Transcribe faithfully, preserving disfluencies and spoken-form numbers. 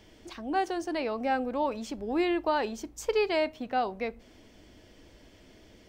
장마 전선의 영향으로 이십오일과 이십칠일에 비가 오겠고